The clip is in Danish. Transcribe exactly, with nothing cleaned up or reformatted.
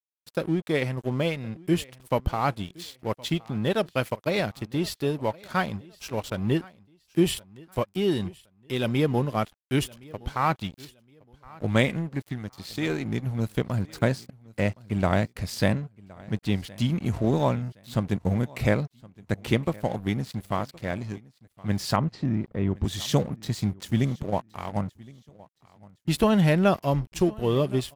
der udgav han romanen Øst for Paradis, hvor titlen netop refererer til det sted, hvor Kain slår sig ned, øst for Eden, eller mere mundret, øst for Paradis. Romanen blev filmatiseret i nitten femoghalvtreds af Elia Kazan, med James Dean i hovedrollen som den unge Cal, der kæmper for at vinde sin fars kærlighed, men samtidig er i opposition til sin tvillingbror Aaron. Historien handler om to brødre, hvis